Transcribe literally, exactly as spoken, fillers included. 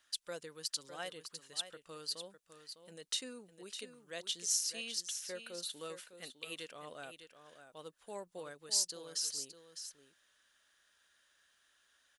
His brother was delighted with this proposal, and the two wicked wretches seized Ferko's loaf and ate it all up, while the poor boy was still asleep.